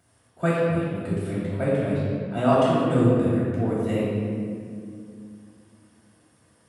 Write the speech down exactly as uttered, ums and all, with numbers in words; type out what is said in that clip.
Quite right, my good friend, quite right. I ought to have known better, poor thing.